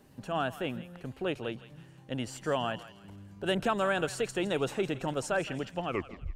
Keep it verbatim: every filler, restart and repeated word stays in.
entire thing completely in his stride. But then come the round of sixteen, there was heated conversation, which by